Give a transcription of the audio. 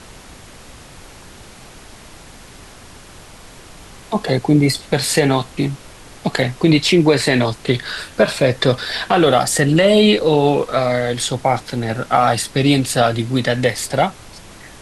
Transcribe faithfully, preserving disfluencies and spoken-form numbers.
Ok, quindi per sei notti. Ok, quindi cinque sei notti. Perfetto. Allora, se lei o eh, il suo partner ha esperienza di guida a destra,